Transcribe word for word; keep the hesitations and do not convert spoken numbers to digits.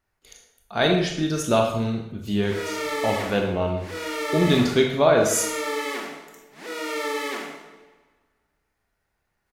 Eingespieltes Lachen wirkt, auch wenn man um den Trick weiß.